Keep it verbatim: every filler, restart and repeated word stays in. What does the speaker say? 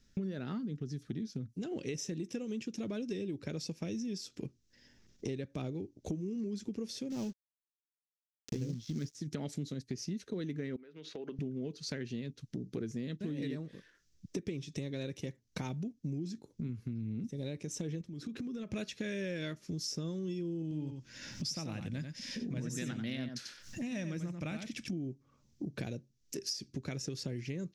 Mulherado, inclusive, por isso? Não, esse é literalmente o trabalho dele. O cara só faz isso, pô. Ele é pago como um músico profissional. Entendi, mas se tem uma função específica ou ele ganha o mesmo soldo de um outro sargento, por exemplo? É, e... ele é um... Depende, tem a galera que é cabo, músico, uhum. Tem a galera que é sargento músico. O que muda na prática é a função e o, o salário, salário, né? né? Mas o ordenamento. Assim, é, mas, é, mas na, na prática, prática, tipo, o cara, se, pro cara ser o sargento,